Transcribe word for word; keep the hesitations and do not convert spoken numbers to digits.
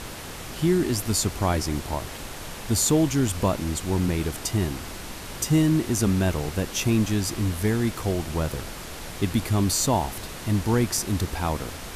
Here is the surprising part. The soldiers' buttons were made of tin. Tin is a metal that changes in very cold weather. It becomes soft and breaks into powder.